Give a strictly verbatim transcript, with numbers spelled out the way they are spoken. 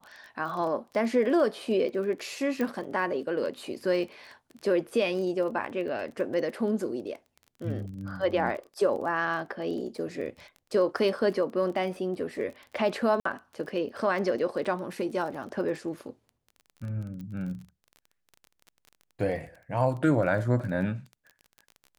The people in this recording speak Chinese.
然后但是乐趣也就是吃是很大的一个乐趣，所以就是建议就把这个准备的充足一点。嗯，喝点酒啊，可以就是就可以喝酒，不用担心就是开车嘛，就可以喝完酒就回帐篷睡觉，这样特别舒服。嗯嗯，对。然后对我来说，可能